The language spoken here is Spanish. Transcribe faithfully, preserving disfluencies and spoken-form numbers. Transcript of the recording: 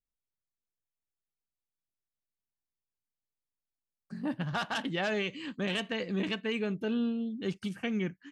Ya me, me dejaste, me dejaste ahí con todo el, el cliffhanger.